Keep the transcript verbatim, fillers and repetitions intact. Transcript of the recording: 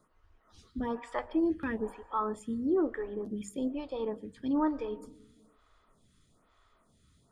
By accepting a privacy policy, you agree that we save your data for twenty-one days.